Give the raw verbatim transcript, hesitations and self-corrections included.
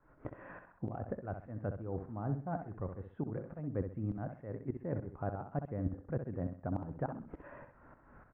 Waqt l-assenza tiegħu f'Malta, il-professur Frank Bezzina ser iservi bħala aġent President ta' Malta.